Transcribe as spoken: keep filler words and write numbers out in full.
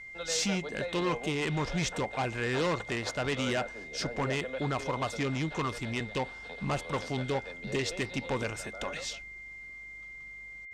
si todo lo que hemos visto alrededor de esta avería supone una formación y un conocimiento más profundo de este tipo de receptores.